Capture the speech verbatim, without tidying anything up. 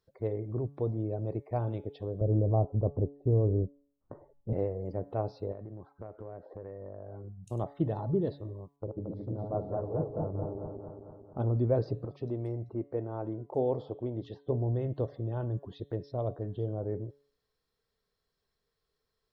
che il gruppo di americani che ci aveva rilevato da preziosi eh, in realtà si è dimostrato essere eh, non affidabile, sono stati in base a hanno diversi procedimenti penali in corso, quindi c'è stato un momento a fine anno in cui si pensava che il Genoa